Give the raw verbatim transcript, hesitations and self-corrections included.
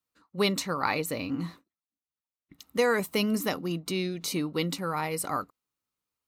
winterizing. There are things that we do to winterize our